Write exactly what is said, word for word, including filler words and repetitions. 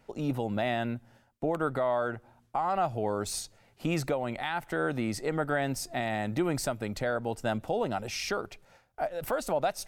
evil man, border guard, on a horse. He's going after these immigrants and doing something terrible to them, pulling on his shirt. Uh, first of all, that's